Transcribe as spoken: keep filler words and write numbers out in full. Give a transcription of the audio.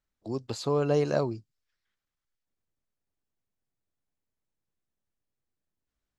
موجود بس هو قليل قوي.